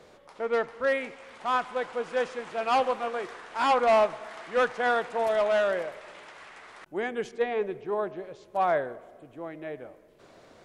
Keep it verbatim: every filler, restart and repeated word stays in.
to their pre-conflict positions and ultimately out of your territorial area. We understand that Georgia aspires to join NATO.